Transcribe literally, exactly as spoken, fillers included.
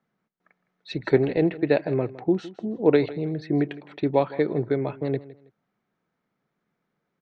Sie können entweder einmal pusten oder ich nehme Sie mit auf die Wache und wir machen eine